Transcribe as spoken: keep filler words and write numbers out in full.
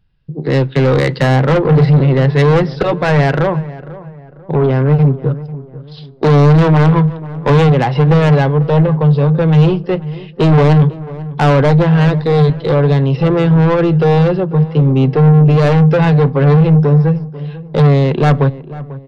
Creo que le voy a echar arroz, porque si me iré a hacer es sopa de arroz. Obviamente. Bueno, mano, oye, gracias de verdad por todos los consejos que me diste. Y bueno, ahora que, ajá, que, que organice mejor y todo eso, pues te invito un día de estos a que pruebes entonces eh, la pues